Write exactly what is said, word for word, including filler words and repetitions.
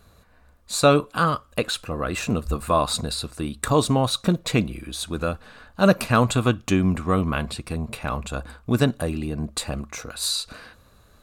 So our exploration of the vastness of the cosmos continues with a, an account of a doomed romantic encounter with an alien temptress.